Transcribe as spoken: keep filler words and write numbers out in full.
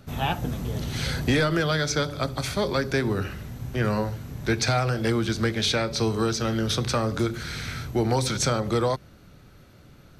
happen again. Yeah, I mean, like I said, I, I felt like they were, you know, their talent, they were just making shots over us, and I knew sometimes good, well, most of the time good off.